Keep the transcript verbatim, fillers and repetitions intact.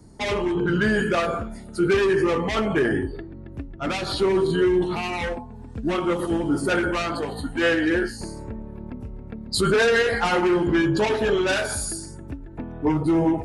God will believe that today is a Monday, and that shows you how wonderful the celebrant of today is. Today I will be talking less, we'll do